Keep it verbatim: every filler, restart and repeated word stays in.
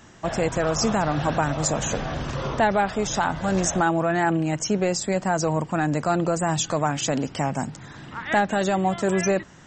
اعتراضی در آنها برگزار شد. در برخی شهرها نیز ماموران امنیتی به سوی تظاهر کنندگان گاز اشک‌آور شلیک کردند. در تجمعات روز